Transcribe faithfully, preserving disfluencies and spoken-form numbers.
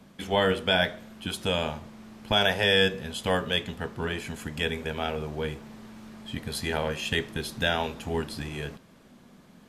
These wires back, just uh, plan ahead and start making preparation for getting them out of the way. So you can see how I shape this down towards the uh,